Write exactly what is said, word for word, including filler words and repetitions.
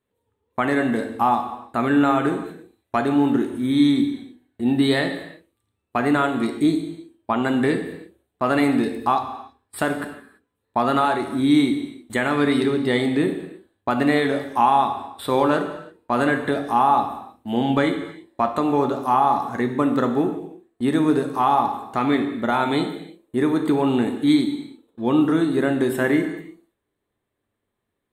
பன்னிரெண்டு ஆ தமிழ்நாடு. பதிமூன்று இ இந்திய. பதினான்கு இ பன்னெண்டு. பதினைந்து அ சர்க். பதினாறு இ ஜனவரி இருபத்தி ஐந்து. பதினேழு ஆ சோழர். பதினெட்டு ஆ மும்பை. பத்தொம்போது ஆ ரிப்பன் பிரபு. இருபது ஆ தமிழ் பிராமி. இருபத்தி ஒன்று இ ஒன்று இரண்டு சரி.